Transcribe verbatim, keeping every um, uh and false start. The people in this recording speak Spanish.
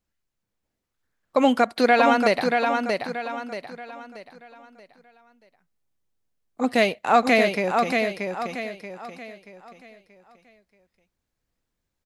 Como un captura la Como un bandera. captura la bandera. Captura la bandera. Captura la bandera. Ok, ok, ok, ok, ok, ok, ok, ok, ok, ok, ok, ok, ok.